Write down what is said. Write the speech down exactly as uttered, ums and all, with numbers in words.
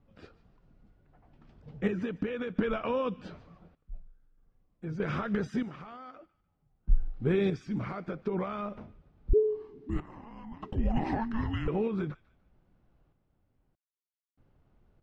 איזה פלא פלאות, איזה חג השמחה ושמחת התורה.